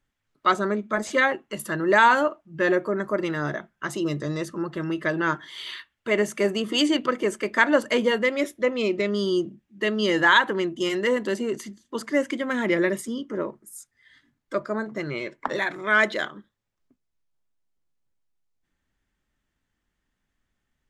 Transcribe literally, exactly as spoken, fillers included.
pásame el parcial, está anulado, velo con la coordinadora. Así, ¿me entiendes? Como que muy calmada. Pero es que es difícil porque es que, Carlos, ella es de mi, de mi, de mi, de mi edad, ¿me entiendes? Entonces, si, si vos crees que yo me dejaría hablar así, pero pues, toca mantener la raya.